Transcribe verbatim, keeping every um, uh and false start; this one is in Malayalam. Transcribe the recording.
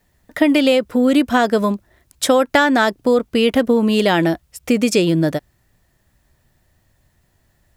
ഉത്തരാഖണ്ഡിലെ ഭൂരിഭാഗവും ഛോട്ടാ നാഗ്പൂർ പീഠഭൂമിയിലാണ് സ്ഥിതി ചെയ്യുന്നത്.